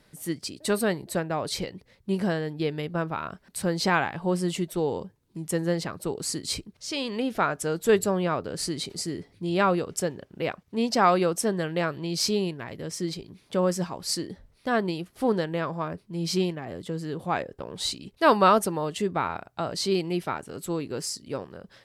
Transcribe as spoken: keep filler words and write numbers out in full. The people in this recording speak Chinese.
自己，就算你赚到钱，你可能也没办法存下来，或是去做你真正想做的事情。吸引力法则最重要的事情是你要有正能量，你只要有正能量，你吸引来的事情就会是好事，那你负能量的话，你吸引来的就是坏的东西。那我们要怎么去把呃吸引力法则做一个使用呢？